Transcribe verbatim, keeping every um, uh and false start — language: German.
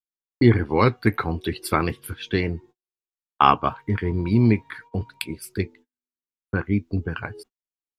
Ihre Worte konnte ich zwar nicht verstehen, aber ihre Mimik und Gestik verrieten bereits.